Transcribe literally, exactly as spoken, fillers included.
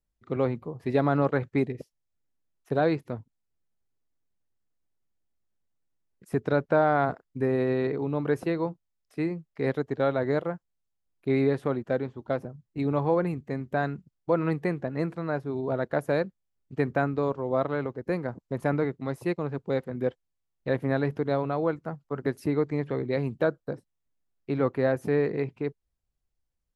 psicológico. Se llama No respires. ¿Se la ha visto? Se trata de un hombre ciego, ¿sí? Que es retirado de la guerra, que vive solitario en su casa. Y unos jóvenes intentan, bueno, no intentan, entran a su, a la casa de él, intentando robarle lo que tenga, pensando que como es ciego no se puede defender. Y al final la historia da una vuelta, porque el ciego tiene sus habilidades intactas. Y lo que hace es que